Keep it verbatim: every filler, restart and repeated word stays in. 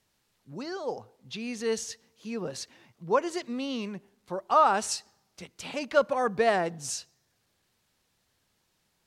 Will Jesus heal us? What does it mean for us to take up our beds